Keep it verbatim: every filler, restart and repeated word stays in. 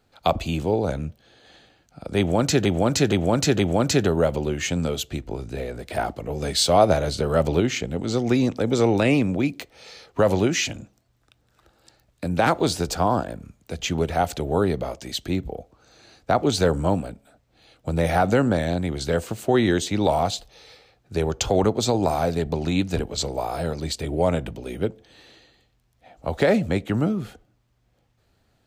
upheaval, and uh, they wanted, they wanted, they wanted, they wanted a revolution. Those people the day of the Capitol, they saw that as their revolution. It was a lean, it was a lame, weak revolution, and that was the time that you would have to worry about these people. That was their moment when they had their man. He was there for four years. He lost. They were told it was a lie. They believed that it was a lie, or at least they wanted to believe it. Okay, make your move.